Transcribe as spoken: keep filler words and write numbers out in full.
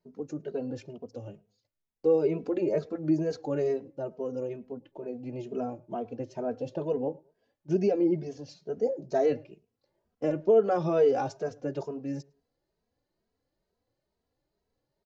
প্রচুর টাকা ইনভেস্টমেন্ট করতে হয়। তো ইম্পোর্টিং এক্সপোর্ট বিজনেস করে তারপর ধরো ইম্পোর্ট করে জিনিসগুলা মার্কেটে ছাড়ার চেষ্টা করব যদি আমি এই বিজনেসটাতে যাই আর কি। এরপর না হয় আস্তে আস্তে যখন বিজনেস